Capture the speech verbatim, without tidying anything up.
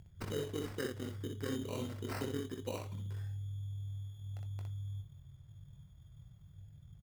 Special statements depend on specific departments.